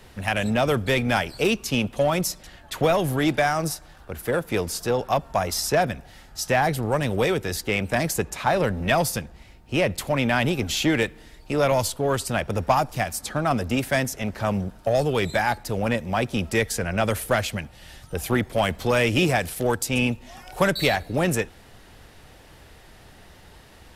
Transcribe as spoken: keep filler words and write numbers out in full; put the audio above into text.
and had another big night. eighteen points, twelve rebounds, but Fairfield still up by seven. Stags were running away with this game thanks to Tyler Nelson. He had twenty-nine. He can shoot it. He led all scorers tonight, but the Bobcats turn on the defense and come all the way back to win it. Mikey Dixon, another freshman, the three-point play. He had fourteen. Quinnipiac wins it